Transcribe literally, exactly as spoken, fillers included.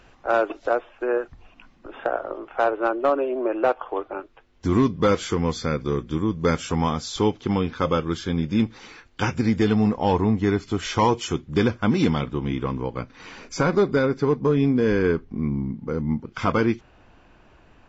از دست فرزندان این ملت خوردند. درود بر شما سردار، درود بر شما. از صبح که ما این خبر رو شنیدیم قدری دلمون آروم گرفت و شاد شد، دل همه مردم ایران واقعا. سردار، در ارتباط با این خبری